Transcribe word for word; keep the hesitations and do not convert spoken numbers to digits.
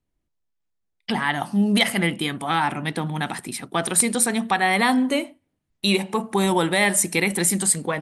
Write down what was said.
Claro, un viaje en el tiempo. Agarro, me tomo una pastilla. Cuatrocientos años para adelante y después puedo volver, si querés, trescientos cincuenta.